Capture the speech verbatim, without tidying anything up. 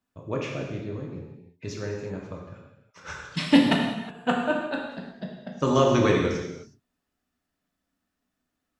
What should I be doing, and is there anything I fucked up? It's a lovely way to go.